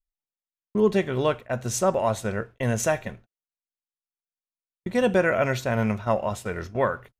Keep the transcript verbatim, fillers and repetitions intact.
We will take a look at the sub-oscillator in a second. To get a better understanding of how oscillators work,